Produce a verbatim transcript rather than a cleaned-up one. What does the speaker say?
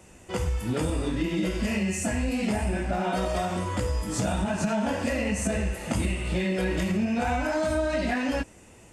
Lori ke sayang tamam Jaha jaha ke say Ikin inna yang